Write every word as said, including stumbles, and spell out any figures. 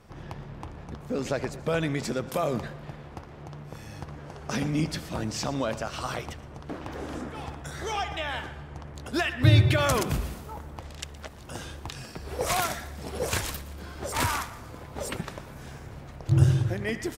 It feels like it's burning me to the bone. I need to find somewhere to hide. Right now! Let me go! I need to